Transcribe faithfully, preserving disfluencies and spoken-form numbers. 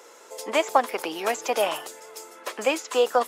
This one could be yours today. This vehicle